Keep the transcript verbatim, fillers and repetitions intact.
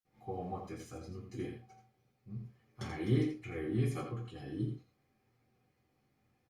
cómo te estás nutriendo. Ahí revisa porque ahí